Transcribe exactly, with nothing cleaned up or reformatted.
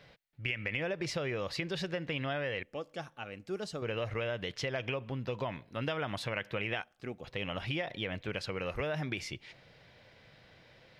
Bienvenido al episodio doscientos setenta y nueve del podcast Aventuras sobre dos ruedas de chelaglob punto com, donde hablamos sobre actualidad, trucos, tecnología y aventuras sobre dos ruedas en bici.